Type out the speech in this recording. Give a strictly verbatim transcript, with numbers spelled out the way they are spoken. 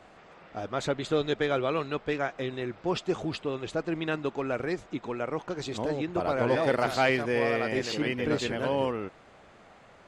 Además, has visto dónde pega el balón, no pega en el poste justo donde está terminando con la red y con la rosca que se está no, yendo para, para todos los que rajáis de, de, de, de no tiene gol.